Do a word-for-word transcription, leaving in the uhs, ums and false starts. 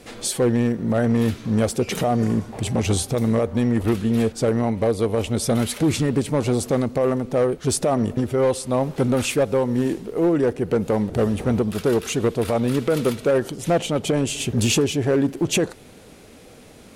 Swoimi małymi miasteczkami, być może zostaną radnymi w Lublinie, zajmą bardzo ważne stanowisko. Później być może zostaną parlamentarzystami i wyrosną, będą świadomi ról, jakie będą pełnić, będą do tego przygotowani, nie będą, tak jak znaczna część dzisiejszych elit uciekła.